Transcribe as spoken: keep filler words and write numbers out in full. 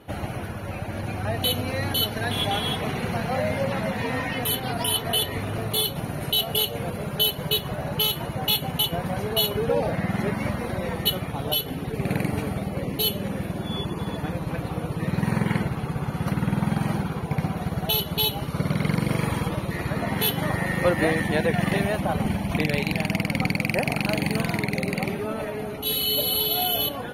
और ये देखते हैं ताला